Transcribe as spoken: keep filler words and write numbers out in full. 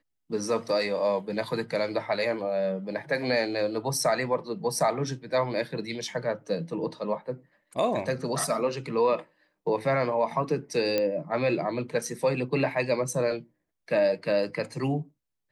بالظبط ايوه اه بناخد الكلام ده حاليا، آه، بنحتاج ن- ن- نبص عليه برضه، تبص على اللوجيك بتاعه من الاخر، دي مش حاجه هت- تلقطها لوحدك. اه. تحتاج تبص على اللوجيك اللي هو هو فعلا هو حاطط، آه، عامل عامل كلاسيفاي لكل حاجه مثلا ك ك كترو،